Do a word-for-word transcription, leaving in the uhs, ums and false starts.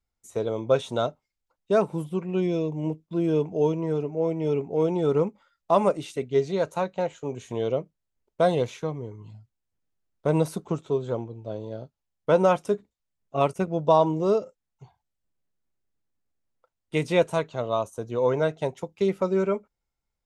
Serimin başına. Ya huzurluyum, mutluyum, oynuyorum, oynuyorum, oynuyorum. Ama işte gece yatarken şunu düşünüyorum. Ben yaşıyor muyum ya? Ben nasıl kurtulacağım bundan ya? Ben artık artık bu bağımlılığı gece yatarken rahatsız ediyor. Oynarken çok keyif alıyorum.